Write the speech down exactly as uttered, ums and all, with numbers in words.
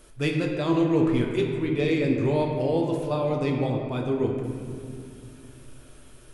They let down a rope here every day and draw up all the flour they want by the rope.